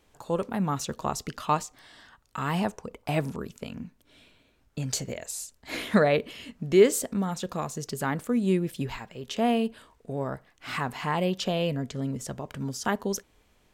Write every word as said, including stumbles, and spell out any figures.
called it my masterclass because I have put everything into this, right? This masterclass is designed for you if you have H A or have had H A and are dealing with suboptimal cycles.